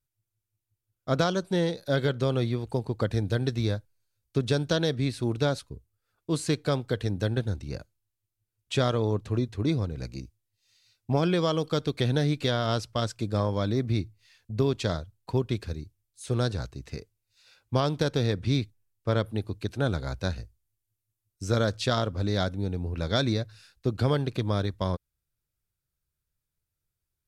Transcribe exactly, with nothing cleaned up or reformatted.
عدالت نے اگر دونوں یوکوں کو کٹھن دنڈ دیا تو جنتا نے بھی سورداس کو اس سے کم کٹھن دنڈ نہ دیا۔ چاروں اور تھوڑی تھوڑی ہونے لگی۔ محلے والوں کا تو کہنا ہی کیا، آس پاس کے گاؤں والے بھی دو چار کھوٹی کھری سنا جاتے تھے۔ مانگتا تو ہے بھیک، پر اپنے کو کتنا لگاتا ہے۔ ذرا چار بھلے آدمیوں نے منہ لگا لیا تو گھمنڈ کے مارے پاؤں